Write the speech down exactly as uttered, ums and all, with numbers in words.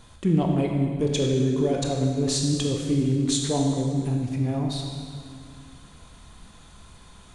Do not make me bitterly regret having listened to a feeling stronger than anything else.